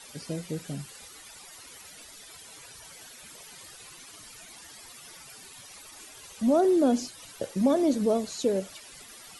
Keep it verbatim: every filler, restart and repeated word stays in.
Pacifica. One must one is well served